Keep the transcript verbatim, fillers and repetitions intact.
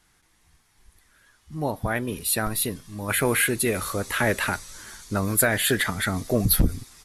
莫怀米相信魔兽世界和泰坦能在市场上共存。